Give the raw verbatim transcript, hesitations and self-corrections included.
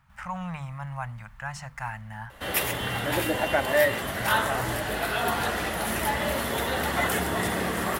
พรุ่งนี้มันวันหยุดราชการนะไม่ได้เป็นอากาศแห้ง